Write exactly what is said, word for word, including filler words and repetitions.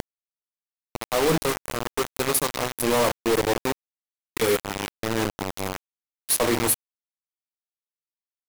حاولت كنت مثلا انزل العب كورة برضه، صحابي مثلا